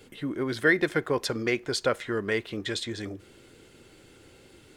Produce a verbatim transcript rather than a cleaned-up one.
you, it was very difficult to make the stuff you were making just using